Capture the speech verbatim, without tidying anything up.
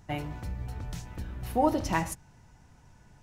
For the test,